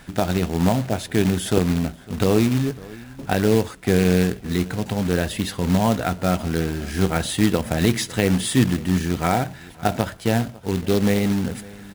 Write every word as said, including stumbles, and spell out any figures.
par les romans parce que nous sommes d'Oil, alors que les cantons de la Suisse romande, à part le Jura sud, enfin l'extrême sud du Jura, appartient au domaine